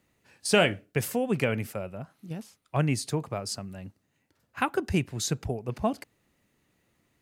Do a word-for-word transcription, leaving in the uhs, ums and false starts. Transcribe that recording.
So, before we go any further, yes, I need to talk about something. How can people support the podcast?